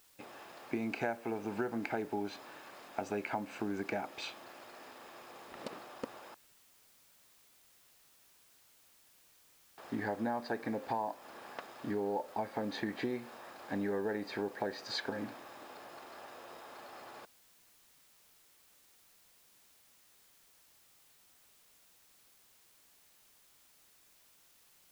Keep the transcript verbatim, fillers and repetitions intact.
being careful of the ribbon cables as they come through the gaps. You have now taken apart your iPhone two G and you are ready to replace the screen.